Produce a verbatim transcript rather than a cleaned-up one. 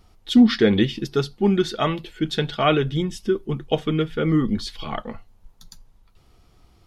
Zuständig ist das Bundesamt für zentrale Dienste und offene Vermögensfragen.